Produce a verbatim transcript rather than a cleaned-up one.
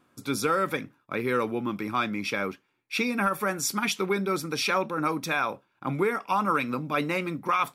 Deserving, I hear a woman behind me shout. She and her friends smashed the windows in the Shelburne Hotel, and we're honouring them by naming graft